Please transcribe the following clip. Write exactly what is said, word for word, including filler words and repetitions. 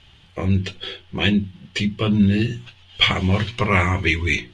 Ond mae'n dibynnu pa mor braf yw hi.